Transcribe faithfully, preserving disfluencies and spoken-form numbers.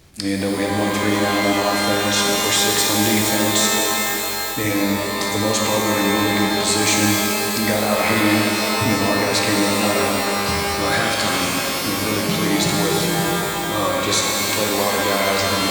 And uh, we had one three down on offense, number six on defense. And for the most part, we were in really good position. We got out of hand. You know, our guys came in out of uh, halftime. We were really pleased with uh, just played a lot of guys.